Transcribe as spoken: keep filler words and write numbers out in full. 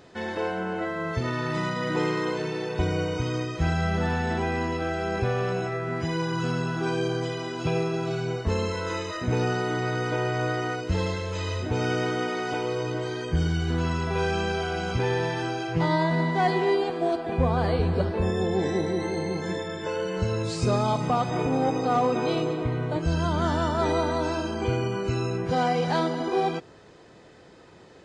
Sa pagpukaw ning tanan kay ang